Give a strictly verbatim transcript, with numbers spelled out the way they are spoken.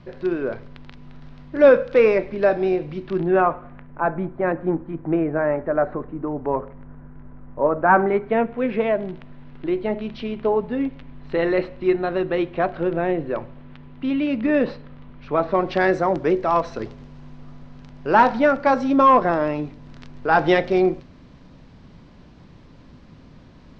Le père puis la mère Bitounois habitent une petite maison à la sortie d'Aubourg. Oh, dame, les tiens plus jeunes, les tiens qui chient au deux, Célestine avait bien quatre-vingts ans. Puis les Gus, soixante-quinze ans, bétassé. La vient quasiment reine. La vient qu'une